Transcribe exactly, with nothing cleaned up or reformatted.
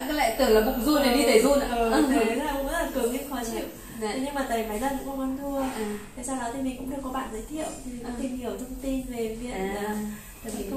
Các lại tưởng là bụng run này đi tẩy run ạ. Ừ, thế là cũng rất là cứng nhưng khó chịu. Thế nhưng mà tẩy mấy lần cũng không ăn thua. À. Thế sau đó thì mình cũng được có bạn giới thiệu thì mình cũng à. tìm hiểu thông tin về viện à.